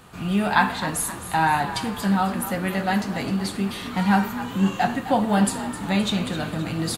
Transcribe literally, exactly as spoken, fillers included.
New actions, uh, tips on how to stay relevant in the industry and how uh, people who want to venture into the film industry.